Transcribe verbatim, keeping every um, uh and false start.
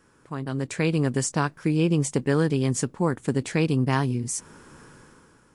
Point on the trading of the stock, creating stability and support for the trading values.